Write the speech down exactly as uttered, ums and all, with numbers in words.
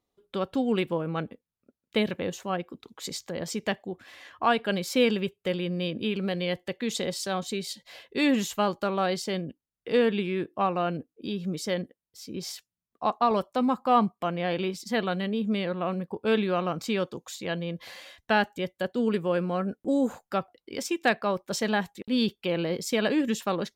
tuo tuulivoiman terveysvaikutuksista, ja sitä kun aikani selvittelin, niin ilmeni, että kyseessä on siis yhdysvaltalaisen öljyalan ihmisen siis aloittama kampanja, eli sellainen ihminen, jolla on niin kuin öljyalan sijoituksia, niin päätti, että tuulivoima on uhka, ja sitä kautta se lähti liikkeelle. Siellä Yhdysvalloissa